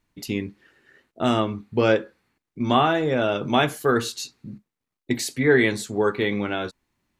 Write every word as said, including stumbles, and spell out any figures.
eighteen. Um, but my uh, my first experience working when I was